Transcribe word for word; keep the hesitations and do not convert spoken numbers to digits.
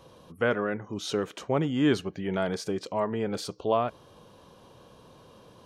veteran who served twenty years with the United States Army in the supply